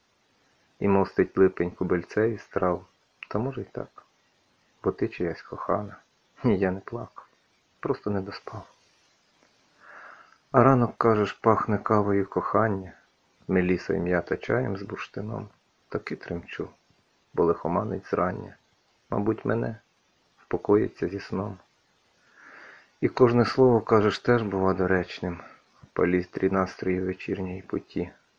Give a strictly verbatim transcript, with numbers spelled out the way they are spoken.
І мостить липень кубельце із трав. Та може й так. Бо ти чиясь кохана. Ні, я не плакав. Просто не доспав. А ранок, кажеш, пахне кавою кохання, меліса й м'ята чаєм з бурштином. Таки тремчу, бо лихоманить зрання. Мабуть, мене впокоїться зі сном. І кожне слово, кажеш, теж бува доречним в палістрі настрою вечірньої путі.